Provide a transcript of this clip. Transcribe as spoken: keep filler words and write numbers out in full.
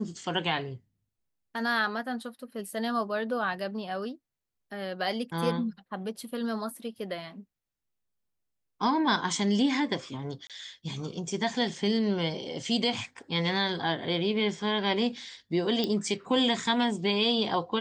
تتفرجي عليه. انا عامه شفته في السينما برضو وعجبني قوي. أه بقالي كتير اه. ما حبيتش فيلم مصري كده يعني. اه، ما عشان ليه هدف يعني. يعني انت داخله الفيلم فيه ضحك، يعني انا قريبي اللي اتفرج عليه بيقول لي انت كل خمس دقايق او كل